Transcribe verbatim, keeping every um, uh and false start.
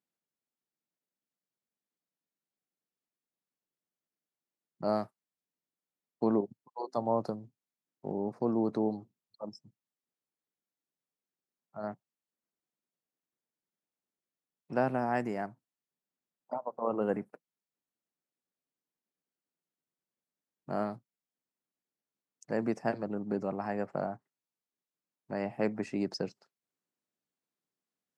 آه. فول و فول وطماطم، وفول وتوم، صلصة. آه. لا، لا عادي يا عم. صاحبك هو اللي غريب. آه. تلاقيه بيتحمل البيض والّا حاجة، فما يحبش يجيب سيرته.